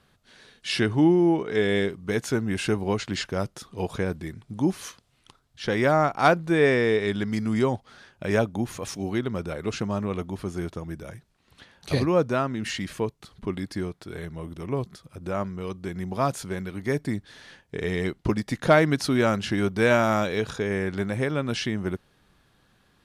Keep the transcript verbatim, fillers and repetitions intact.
שהוא אה, בעצם יושב ראש לשכת עורכי הדין. גוף שהיה עד אה, למינויו, היה גוף אפרורי למדי, לא שמענו על הגוף הזה יותר מדי. כן. אבל הוא אדם עם שאיפות פוליטיות אה, מאוד גדולות, אדם מאוד אה, נמרץ ואנרגטי, אה, פוליטיקאי מצוין שיודע איך אה, לנהל אנשים ול...